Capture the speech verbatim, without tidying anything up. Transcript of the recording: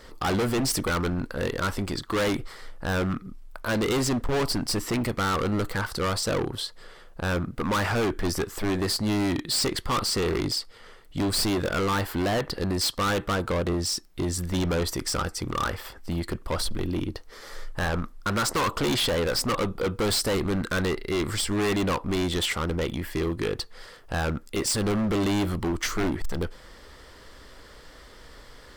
I love Instagram, and uh, I think it's great, um, and it is important to think about and look after ourselves. Um, but my hope is that through this new six-part series, you'll see that a life led and inspired by God is is the most exciting life that you could possibly lead. Um, and that's not a cliche, that's not a, a buzz statement, and it, it's really not me just trying to make you feel good. Um, it's an unbelievable truth. And a